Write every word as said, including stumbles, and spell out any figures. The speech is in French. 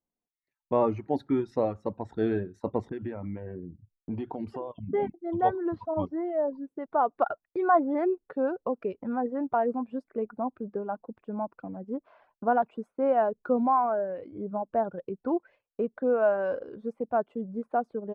Bah, je pense que ça, ça passerait, ça passerait bien, mais dit comme ça, on sais, je vais ne va pas même le comprendre. changer, euh, je sais pas. pas- Imagine que, ok, imagine par exemple juste l'exemple de la Coupe du Monde qu'on a dit. Voilà, tu sais euh, comment euh, ils vont perdre et tout, et que, euh, je sais pas, tu dis ça sur les